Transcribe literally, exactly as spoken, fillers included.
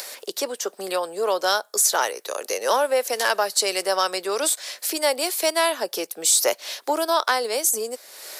iki buçuk milyon euroda ısrar ediyor deniyor ve Fenerbahçe ile devam ediyoruz. Finali Fener hak etmişti. Bruno Alves yeni